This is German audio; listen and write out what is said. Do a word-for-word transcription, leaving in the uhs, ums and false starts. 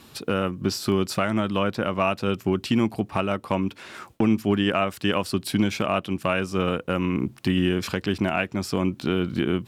äh, bis zu zweihundert Leute erwartet, wo Tino Kruppalla kommt und wo die AfD auf so zynische Art und Weise ähm, die schrecklichen Ereignisse und äh, die